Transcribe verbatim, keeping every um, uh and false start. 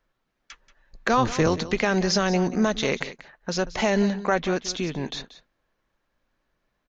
Garfield began designing magic as a Penn graduate student.